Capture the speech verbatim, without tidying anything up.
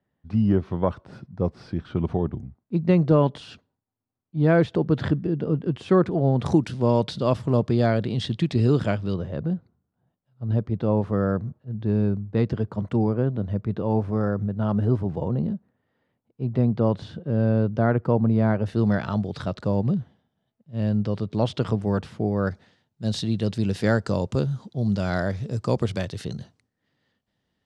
die je verwacht dat zich zullen voordoen? Ik denk dat juist op het, ge- het soort onroerend goed wat de afgelopen jaren de instituten heel graag wilden hebben. Dan heb je het over de betere kantoren, dan heb je het over met name heel veel woningen. Ik denk dat uh, daar de komende jaren veel meer aanbod gaat komen. En dat het lastiger wordt voor mensen die dat willen verkopen om daar uh, kopers bij te vinden.